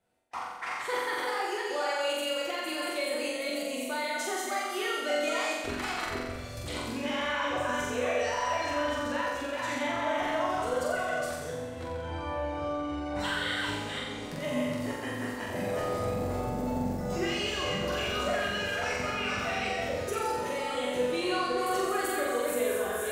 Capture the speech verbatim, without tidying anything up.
What do we do without you with kids at the end of these spiders just like you, Baguette? Nah, I'm not scared of that. You want to go back to your head on to the toilet. Hey, you! Please turn this away from me, okay? Don't panic. If you don't move, the whiskers will save us.